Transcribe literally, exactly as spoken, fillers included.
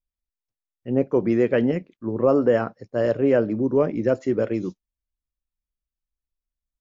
Eneko Bidegainek Lurraldea eta herria liburua idatzi berri du.